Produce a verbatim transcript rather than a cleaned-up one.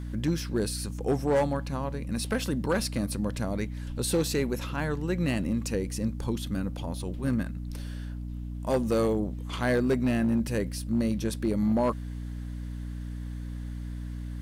reduce risks of overall mortality and especially breast cancer mortality associated with higher lignan intakes in postmenopausal women. Although higher lignan intakes may just be a marker